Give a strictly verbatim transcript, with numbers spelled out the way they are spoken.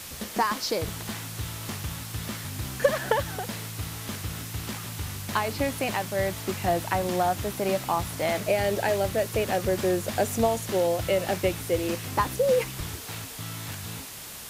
Fashion. I chose Saint Edward's because I love the city of Austin. And I love that Saint Edward's is a small school in a big city. That's me.